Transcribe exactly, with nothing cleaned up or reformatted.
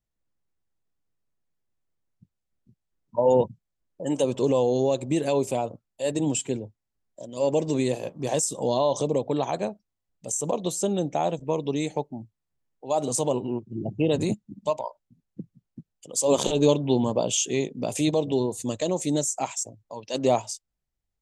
اهو انت بتقول هو هو كبير قوي فعلا، هي دي المشكله. يعني هو برضه بيح- بيحس هو اه خبره وكل حاجه، بس برضه السن انت عارف برضه ليه حكم. وبعد الاصابه ال- الاخيره دي طبعا، الاصابه الاخيره دي برضه ما بقاش ايه، بقى في برضه في مكانه في ناس احسن او بتأدي احسن.